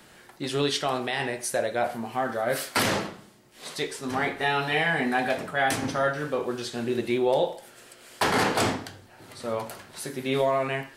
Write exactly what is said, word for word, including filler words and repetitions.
these really strong magnets that I got from a hard drive. Sticks them right down there, and I got the Kraken charger, but we're just going to do the DeWalt. So stick the DeWalt on there.